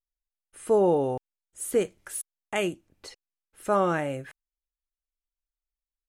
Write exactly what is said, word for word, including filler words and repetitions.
four, six, eight, five.